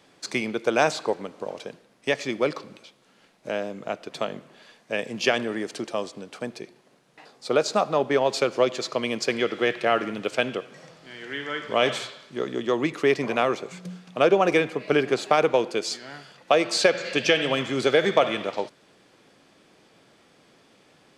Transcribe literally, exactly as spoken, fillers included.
scheme that the last government brought in. He actually welcomed it um, at the time, uh, in January of two thousand twenty. So let's not now be all self-righteous coming and saying you're the great guardian and defender. Yeah, you're rewriting right? You're, you're, you're recreating the narrative. And I don't want to get into a political spat about this. I accept the genuine views of everybody in the House.